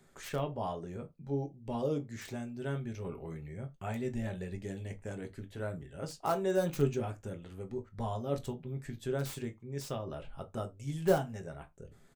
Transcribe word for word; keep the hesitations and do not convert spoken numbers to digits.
kuşağı bağlıyor. Bu bağı güçlendiren bir rol oynuyor. Aile değerleri, gelenekler ve kültürel miras anneden çocuğa aktarılır ve bu bağlar toplumun kültürel sürekliliğini sağlar. Hatta dil de anneden aktarılır.